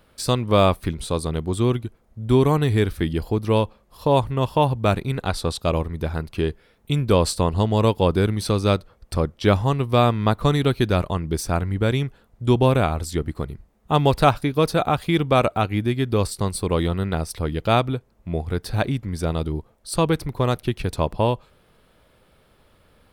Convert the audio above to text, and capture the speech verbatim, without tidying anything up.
نویسان و فیلمسازان بزرگ دوران حرفه‌ای خود را خواه ناخواه بر این اساس قرار می‌دهند که این داستان‌ها ما را قادر می‌سازد تا جهان و مکانی را که در آن به سر می‌بریم دوباره ارزیابی کنیم. اما تحقیقات اخیر بر عقیده داستان سرایان نسل‌های قبل مهر تایید می‌زند و ثابت می‌کند که کتاب‌ها